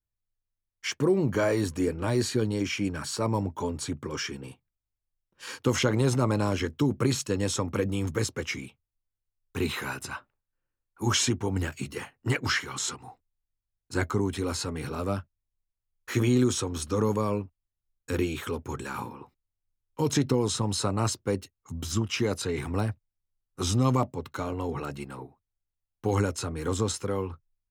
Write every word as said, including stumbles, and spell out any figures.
Sprunggeist je najsilnejší na samom konci plošiny. To však neznamená, že tu pri stene som pred ním v bezpečí. Prichádza. Už si po mňa ide. Neušiel som mu. Zakrútila sa mi hlava. Chvíľu som vzdoroval, rýchlo podľahol. Ocitol som sa naspäť v bzučiacej hmle, znova pod kalnou hladinou. Pohľad sa mi rozostrel,